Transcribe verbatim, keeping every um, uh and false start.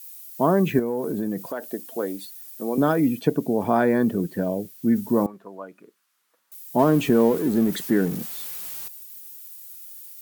Orange Hill is an eclectic place, and while not your typical high-end hotel, we've grown to like it. Orange Hill is an experience.